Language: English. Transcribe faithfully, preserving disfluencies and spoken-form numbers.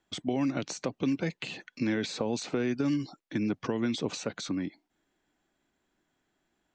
He was born at Stappenbeck, near Salzwedel, in the province of Saxony.